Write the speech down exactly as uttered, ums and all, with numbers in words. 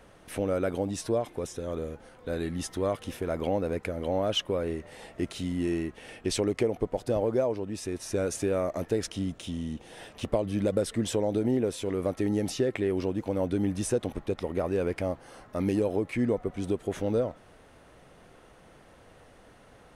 Ils font la, la grande histoire, quoi, c'est-à-dire l'histoire qui fait la grande avec un grand H, quoi, et, et, qui est, et sur lequel on peut porter un regard. Aujourd'hui, c'est un, un texte qui, qui, qui parle de la bascule sur l'an deux mille, sur le vingt et unième siècle, et aujourd'hui qu'on est en deux mille dix-sept, on peut peut-être le regarder avec un, un meilleur recul ou un peu plus de profondeur.